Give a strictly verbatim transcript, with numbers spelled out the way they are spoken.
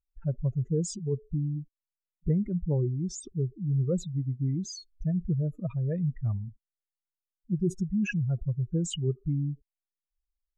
hypothesis would be bank employees with university degrees tend to have a higher income. A distribution hypothesis would be